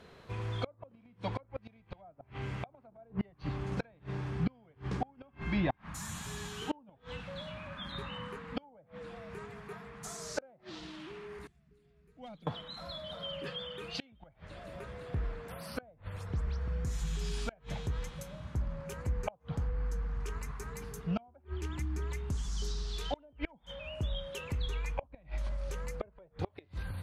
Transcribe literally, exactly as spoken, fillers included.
Corpo diritto, corpo diritto, guarda. Vamos a fare dieci, tre, due, uno, via. uno, due, tre, quattro, cinque, sei, sette, otto, nove, uno in più. Ok, perfetto, ok.